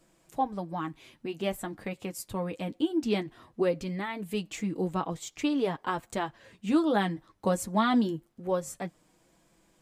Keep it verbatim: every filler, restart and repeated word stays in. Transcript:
Formula One, we get some cricket story, and Indian were denied victory over Australia after Yulan Goswami was a